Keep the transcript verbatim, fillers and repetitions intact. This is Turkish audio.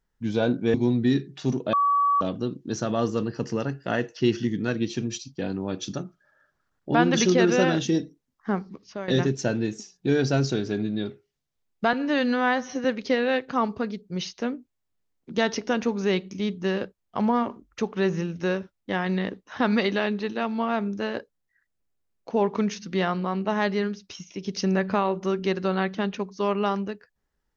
güzel ve uygun bir tur ayarlardı. Mesela bazılarına katılarak gayet keyifli günler geçirmiştik yani o açıdan. Ben Onun de bir dışında mesela ben kere şey... ha, Evet, söyle. evet, sendeyiz. Yok, yok, sen söyle, seni dinliyorum. Ben de üniversitede bir kere kampa gitmiştim. Gerçekten çok zevkliydi ama çok rezildi. Yani hem eğlenceli ama hem de korkunçtu bir yandan da. Her yerimiz pislik içinde kaldı. Geri dönerken çok zorlandık.